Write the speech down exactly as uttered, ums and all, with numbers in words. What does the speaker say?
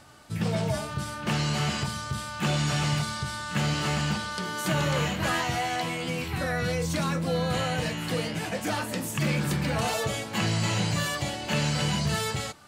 So if I had any courage, I would have quit a dozen states ago.